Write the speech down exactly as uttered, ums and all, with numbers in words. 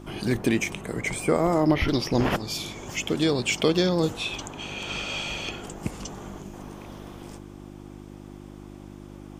Электрички, короче, все. А, машина сломалась. Что делать? Что делать?